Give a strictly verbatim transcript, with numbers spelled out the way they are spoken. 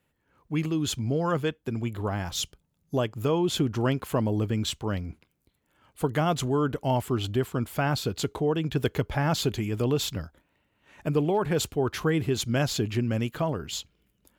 We lose more of it than we grasp, like those who drink from a living spring. For God's Word offers different facets according to the capacity of the listener, and the Lord has portrayed His message in many colors.